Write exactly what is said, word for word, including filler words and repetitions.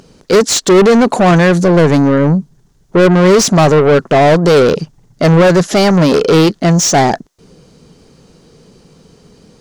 It stood in the corner of the living room, where Marie's mother worked all day, and where the family ate and sat.